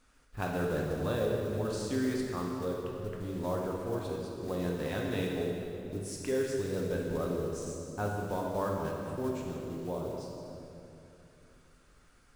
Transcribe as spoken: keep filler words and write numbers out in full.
Had there been delay, more serious conflict between larger forces, land and naval, would scarcely have been bloodless, as the bombardment fortunately was.